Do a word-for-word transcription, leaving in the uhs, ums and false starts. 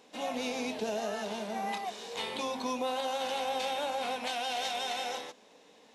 Bonita, Tucumán.